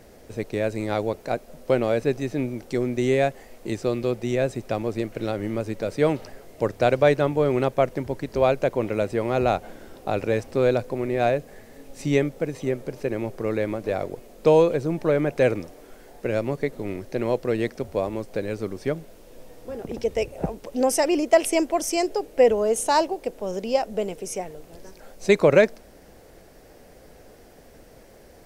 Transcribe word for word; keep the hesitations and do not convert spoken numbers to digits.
Se queda sin agua, bueno, a veces dicen que un día y son dos días y estamos siempre en la misma situación. Portar Baidambo en una parte un poquito alta con relación a la, al resto de las comunidades, siempre, siempre tenemos problemas de agua. Todo es un problema eterno. Esperamos que con este nuevo proyecto podamos tener solución. Bueno, y que te, no se habilita al cien por ciento, pero es algo que podría beneficiarlos, ¿verdad? Sí, correcto.